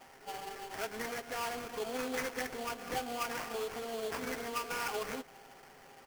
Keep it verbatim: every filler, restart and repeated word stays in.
حرمت عليكم الميتة والدم ولحم الخنزير وما أهل